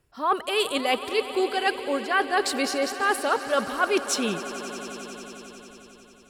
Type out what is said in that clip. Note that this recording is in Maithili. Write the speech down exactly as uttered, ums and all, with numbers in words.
हम एहि इलेक्ट्रिक कुकरक ऊर्जा दक्ष विशेषतासँ प्रभावित छी।